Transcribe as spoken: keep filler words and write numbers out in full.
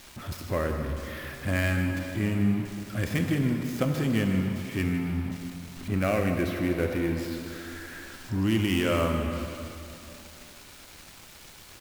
Pardon me. And in, I think in something in in in our industry that is really um,